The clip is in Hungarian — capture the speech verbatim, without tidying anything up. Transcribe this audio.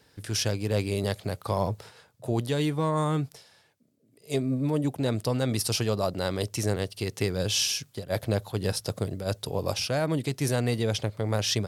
ifjúsági regényeknek a kódjaival. Én mondjuk nem tudom, nem biztos, hogy odaadnám egy tizenegy-két éves gyereknek, hogy ezt a könyvet olvassa el. Mondjuk egy tizennégy évesnek meg már simán